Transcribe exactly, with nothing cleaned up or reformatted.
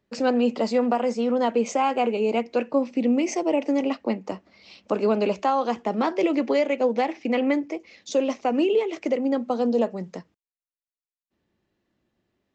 próxima administración va a recibir una pesada carga y deberá actuar con firmeza para ordenar las cuentas, porque cuando el Estado gasta más de lo que puede recaudar, finalmente son las familias las que terminan pagando la cuenta.